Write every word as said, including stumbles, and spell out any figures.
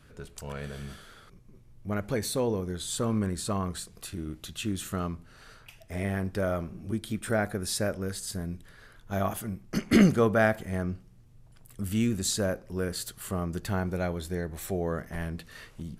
at this point. And when I play solo, there's so many songs to, to choose from, and um, we keep track of the set lists, and I often go back and view the set list from the time that I was there before, and